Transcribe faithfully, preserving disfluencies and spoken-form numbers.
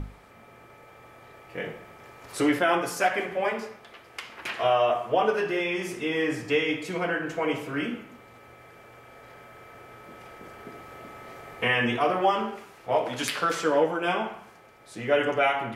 Okay, so we found the second point. Uh, one of the days is day two hundred twenty-three. And the other one, well, you just cursor over now. So you got to go back and